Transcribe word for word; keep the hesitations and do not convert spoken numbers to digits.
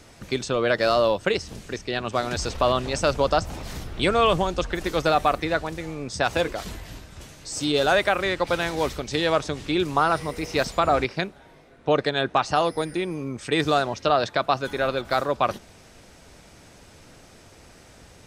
kill se lo hubiera quedado Freeze. Freeze que ya nos va con ese espadón y esas botas. Y uno de los momentos críticos de la partida, Quentin se acerca. Si el A D Carry de Copenhagen Wolves consigue llevarse un kill, malas noticias para Origen, porque en el pasado Quentin Freeze lo ha demostrado, es capaz de tirar del carro partido.